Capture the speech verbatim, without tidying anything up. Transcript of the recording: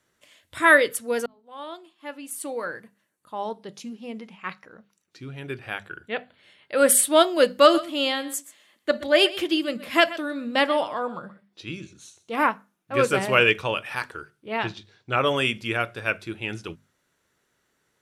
Pirates was a long, heavy sword called the two-handed hacker. Two-handed hacker. Yep. It was swung with both hands. The blade could even cut through metal armor. Jesus. Yeah. I guess that's why they call it hacker. Yeah. Not only do you have to have two hands to